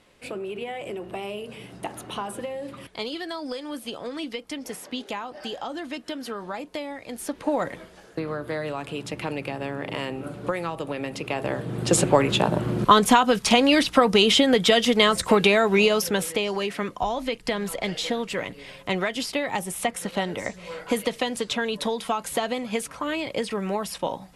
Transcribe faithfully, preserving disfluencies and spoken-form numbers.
social media in a way that's positive. And even though Lynn was the only victim to speak out, the other victims were right there in support. We were very lucky to come together and bring all the women together to support each other. On top of ten years probation, the judge announced Cordero Rios must stay away from all victims and children and register as a sex offender. His defense attorney told Fox seven his client is remorseful.